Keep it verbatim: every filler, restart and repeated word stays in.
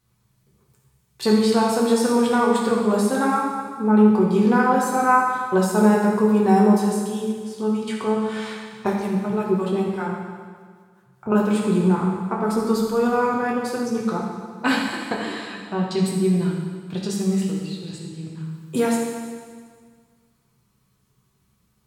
Přemýšlela jsem, že jsem možná už trochu lesaná, malinko divná lesaná. Lesaná je takový ne moc hezký slovíčko, tak těm padla výborněnka. Ale trošku divná. A pak jsem to spojila a najednou jsem vznikla. A čím jsi divná? Proč si myslíš, že jsi divná? Já